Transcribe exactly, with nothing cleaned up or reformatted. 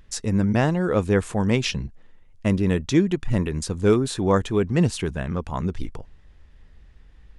in the manner of their formation, and in a due dependence of those who are to administer them upon the people.